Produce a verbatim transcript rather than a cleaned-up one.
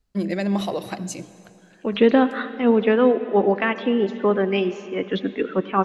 你那边那么好的环境。我觉得，哎，我觉得我我刚才听你说的那一些，就是比如说跳